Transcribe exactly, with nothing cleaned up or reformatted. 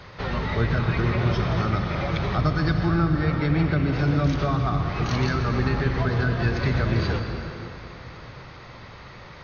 गोंयच्या भितर वचूंक शकना. आतां तेजें पूर्ण म्हणजे गेमींग कमिशन जो आमचो आहा, we have nominated by the G S T commission.